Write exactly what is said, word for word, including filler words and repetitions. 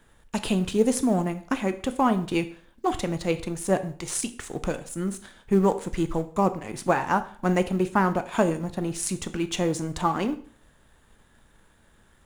I came to you this morning. I hope to find you, not imitating certain deceitful persons who look for people God knows where, when they can be found at home at any suitably chosen time.